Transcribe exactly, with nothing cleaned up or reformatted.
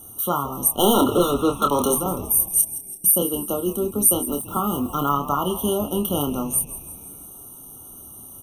flowers, and irresistible desserts. Saving thirty-three percent with Prime on all body care and candles.